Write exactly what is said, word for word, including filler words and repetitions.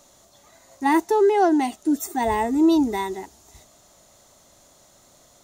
Látom, jól meg tudsz felelni mindenre.